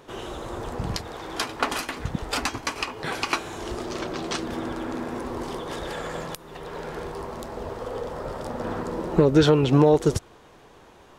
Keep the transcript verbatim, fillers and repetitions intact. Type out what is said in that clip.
Well, this one is malted